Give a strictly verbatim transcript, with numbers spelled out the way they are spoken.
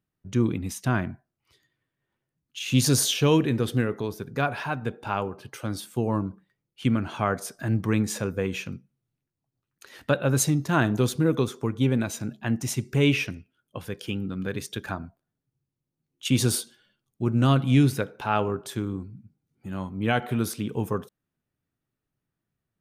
do in his time. Jesus showed in those miracles that God had the power to transform human hearts and bring salvation. But at the same time, those miracles were given as an anticipation of the kingdom that is to come. Jesus would not use that power to, you know, miraculously over